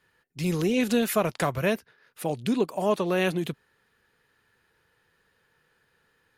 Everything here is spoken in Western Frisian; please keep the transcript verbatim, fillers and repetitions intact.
Dyn leafde foar it kabaret falt dúdlik ôf te lêzen út de